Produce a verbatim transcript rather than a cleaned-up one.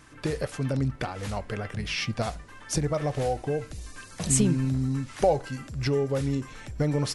è fondamentale, no, per la crescita. Se ne parla poco, sì. mm, pochi giovani vengono